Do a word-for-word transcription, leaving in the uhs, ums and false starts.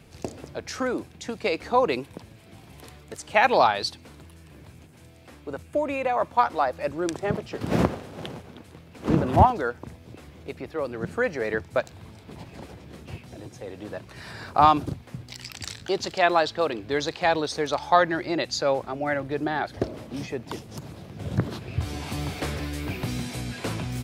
a true two K coating that's catalyzed with a forty-eight hour pot life at room temperature. Even longer if you throw it in the refrigerator, but I didn't say to do that. Um, it's a catalyzed coating. There's a catalyst, there's a hardener in it, so I'm wearing a good mask. You should too.